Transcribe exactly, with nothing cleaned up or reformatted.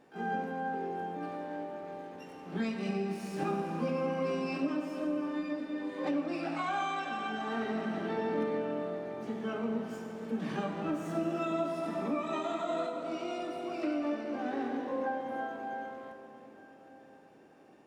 Ringing softly was born, and we are alive to those who help us most to grow if we let them.